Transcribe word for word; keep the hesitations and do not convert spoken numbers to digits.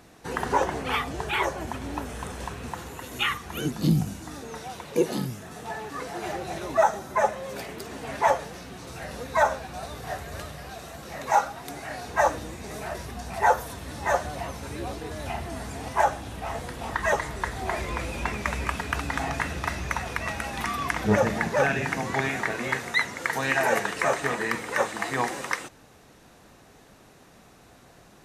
Los ejemplares no pueden salir fuera del espacio de exposición.